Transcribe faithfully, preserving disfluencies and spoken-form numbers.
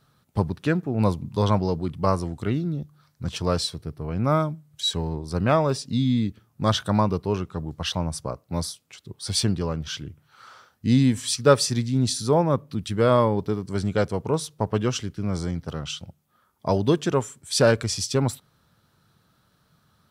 по буткемпу. У нас должна была быть база в Украине. Началась вот эта война, все замялось, и наша команда тоже как бы пошла на спад. У нас что-то совсем дела не шли. И всегда в середине сезона у тебя вот этот возникает вопрос, попадешь ли ты на The International. А у дотеров вся экосистема...